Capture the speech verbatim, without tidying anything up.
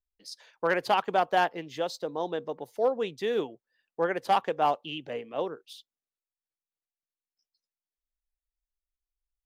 We're going to talk about that in just a moment. But before we do, we're going to talk about eBay Motors.